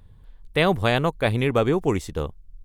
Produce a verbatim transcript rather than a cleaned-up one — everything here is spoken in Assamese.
তেওঁ ভয়ানক কাহিনীৰ বাবেও পৰিচিত।